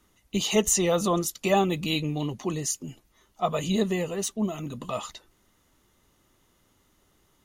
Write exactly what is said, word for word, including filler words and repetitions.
Ich hetze ja sonst gerne gegen Monopolisten, aber hier wäre es unangebracht.